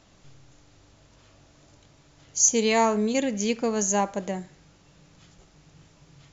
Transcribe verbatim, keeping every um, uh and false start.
сериал мир дикого запада